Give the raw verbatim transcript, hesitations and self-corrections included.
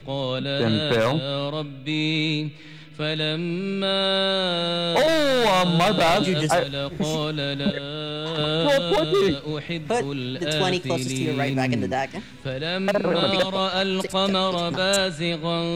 قال هذا ربي فلما oh my bad قال لا أحب الآفلين فلما رأى القمر بازغا